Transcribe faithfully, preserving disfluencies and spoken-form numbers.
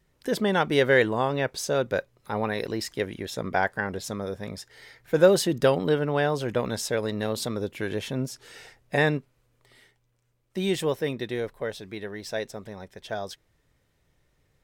This may not be a very long episode, but I want to at least give you some background to some of the things. For those who don't live in Wales or don't necessarily know some of the traditions, and the usual thing to do, of course, would be to recite something like the Child's